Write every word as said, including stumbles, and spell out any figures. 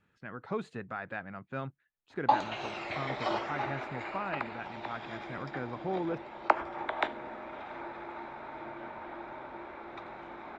Network, hosted by Batman on Film. Just go to Batman on Film dot com, click on podcast, and you'll find the Batman Podcast Network. There's a whole list